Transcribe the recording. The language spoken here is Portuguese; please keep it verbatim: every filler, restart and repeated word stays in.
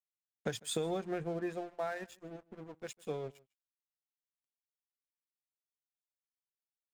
as pessoas, mas valorizam mais o lucro do que as pessoas.